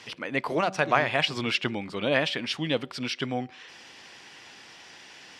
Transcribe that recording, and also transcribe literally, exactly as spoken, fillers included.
Ich meine, in der Corona-Zeit war ja, herrschte so eine Stimmung, so, ne? Da herrschte in Schulen ja wirklich so eine Stimmung,